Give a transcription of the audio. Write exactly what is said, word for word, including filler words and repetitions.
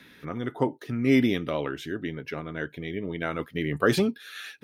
and I'm going to quote Canadian dollars here, being that John and I are Canadian, we now know Canadian pricing.